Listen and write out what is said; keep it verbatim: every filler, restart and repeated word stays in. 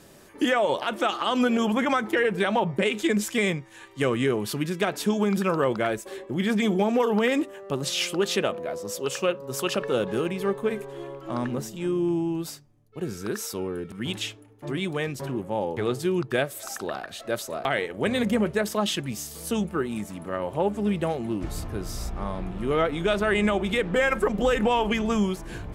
Yo, I thought I'm the noob. Look at my character. I'm a bacon skin. Yo, yo. So we just got two wins in a row, guys. We just need one more win, but let's switch it up, guys. Let's switch, let's switch up the abilities real quick. Um, let's use... What is this sword? Reach three wins to evolve. Okay, let's do Death Slash. Death Slash. All right, winning a game of Death Slash should be super easy, bro. Hopefully we don't lose, because um, you, you guys already know we get banned from Blade Ball if we lose.